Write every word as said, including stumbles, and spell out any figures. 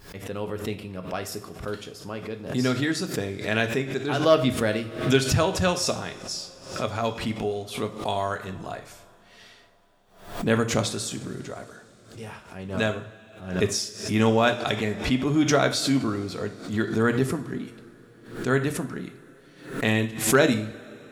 than overthinking a bicycle purchase. My goodness. You know, here's the thing, and I think that there's... I love you, Freddie. There's telltale signs of how people sort of are in life. Never trust a Subaru driver. Yeah, I know. Never. I know. It's, you know what? Again, people who drive Subarus, are you're, they're a different breed. They're a different breed. And Freddie